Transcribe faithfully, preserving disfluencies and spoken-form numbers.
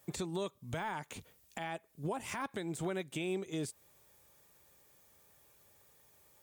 to look back at what happens when a game is